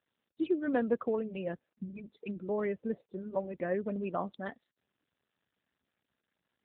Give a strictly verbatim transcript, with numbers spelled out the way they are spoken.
Do you remember calling me a mute, inglorious listener long ago when we last met?